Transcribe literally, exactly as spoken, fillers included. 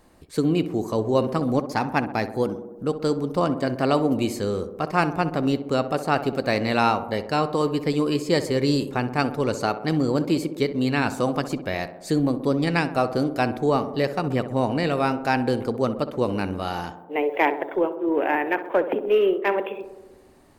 ซึ่งมีผู้เข้าร่วมทั้งหมด สามพัน ปลายคนดร.บุญธรจันทรวงศ์วิเศษประธานพันธมิตรเพื่อประชาธิปไตยในลาวได้กล่าวต่อวิทยุเอเชียเสรีผ่านทางโทรศัพท์ในมื้อวันที่สิบเจ็ดมีนาคมสองพันสิบแปดซึ่งเบื้องต้นยะนางกล่าวถึงการท้วงและคำเรียกร้องในระหว่างการเดินขบวนประท้วงนั้นว่าในการประท้วงอยู่นครซิดนีย์ในวันที่